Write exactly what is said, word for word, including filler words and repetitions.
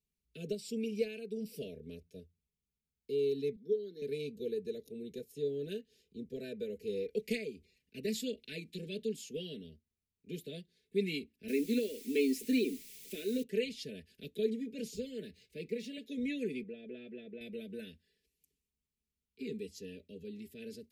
ad assomigliare ad un format. E le buone regole della comunicazione imporrebbero che, ok, adesso hai trovato il suono, giusto? Quindi rendilo mainstream, fallo crescere, accogli più persone, fai crescere la community, bla bla bla bla bla bla. Io invece ho voglia di fare esattamente